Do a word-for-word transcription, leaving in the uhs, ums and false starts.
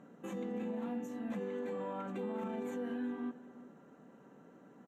The answer on my tip.